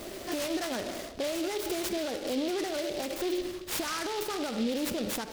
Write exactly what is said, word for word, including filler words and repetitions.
കേന്ദ്രങ്ങൾ, റെയിൽവേ സ്റ്റേഷനുകൾ എന്നിവിടങ്ങളിൽ എക്സിസ് ഷാഡോ സംഘം നിരീക്ഷണം